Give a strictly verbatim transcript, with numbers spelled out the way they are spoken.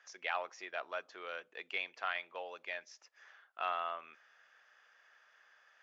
the Galaxy that led to a, a game-tying goal against um,